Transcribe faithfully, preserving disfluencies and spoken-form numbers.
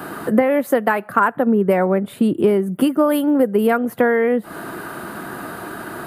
there's a dichotomy there when she is giggling with the youngsters